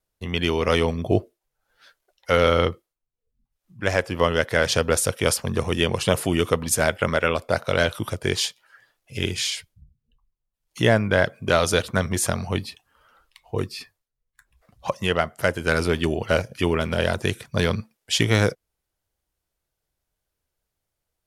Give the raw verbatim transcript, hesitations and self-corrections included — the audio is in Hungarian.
egy millió rajongó. Ö, lehet, hogy valamivel kevesebb lesz, aki azt mondja, hogy én most nem fújjuk a Blizzardra, mert eladták a lelküket, és, és ilyen, de, de azért nem hiszem, hogy, hogy ha, nyilván feltételező, hogy jó, jó lenne a játék. Nagyon siker.